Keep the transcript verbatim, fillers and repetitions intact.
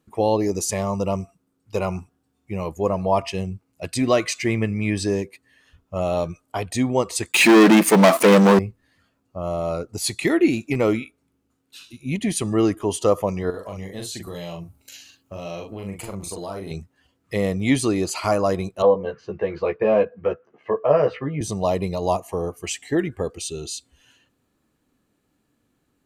quality of the sound that I'm that I'm you know of what I'm watching. I do like streaming music. Um, I do want security for my family. Uh, the security, you know, you, you do some really cool stuff on your on your Instagram uh, when it comes to lighting, and usually it's highlighting elements and things like that. But for us, we're using lighting a lot for for security purposes.